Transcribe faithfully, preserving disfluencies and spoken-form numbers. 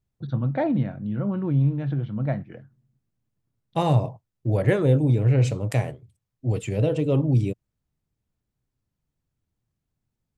什么概念啊？你认为露营应该是个什么感觉？哦，我认为露营是什么概念？我觉得这个露营。